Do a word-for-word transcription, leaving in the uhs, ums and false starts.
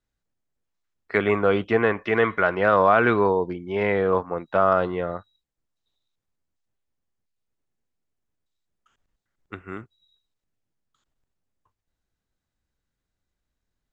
Qué lindo. ¿Y tienen, tienen planeado algo? Viñedos, montaña. Ujú.